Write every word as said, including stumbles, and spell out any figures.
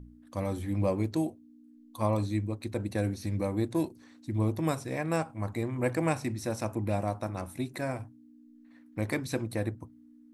Kalau Zimbabwe itu kalau Zimbabwe kita bicara Zimbabwe itu Zimbabwe itu masih enak, makin mereka masih bisa satu daratan Afrika. Mereka bisa mencari